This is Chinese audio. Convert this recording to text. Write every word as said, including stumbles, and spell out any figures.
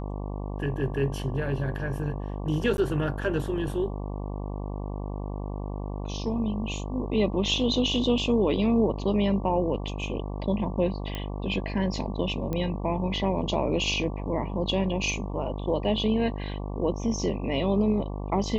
对对对，请教一下，看是你就是什么看的说明书？说明书也不是，就是就是我，因为我做面包，我就是通常会就是看想做什么面包，然后上网找一个食谱，然后就按照食谱来做。但是因为我自己没有那么，而且